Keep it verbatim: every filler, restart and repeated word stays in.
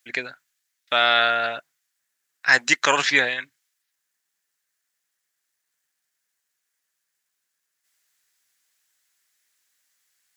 قبل كده، ف هديك قرار فيها يعني.